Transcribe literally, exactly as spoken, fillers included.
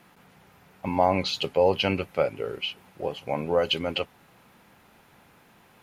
Amongst the Belgian defenders was one regiment of